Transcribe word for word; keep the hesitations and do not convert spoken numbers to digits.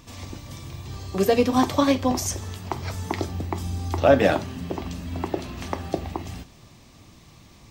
Vous avez droit à trois réponses. Très bien.